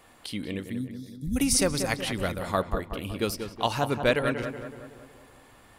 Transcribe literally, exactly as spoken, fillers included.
Q interview. What he said was actually rather heartbreaking. He goes, I'll have a better understanding.